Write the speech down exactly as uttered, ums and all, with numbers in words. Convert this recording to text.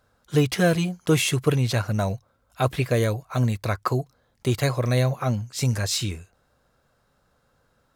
लैथोआरि दस्युफोरनि जाहोनाव आफ्रिकायाव आंनि ट्राकखौ दैथायहरनायाव आं जिंगा सियो।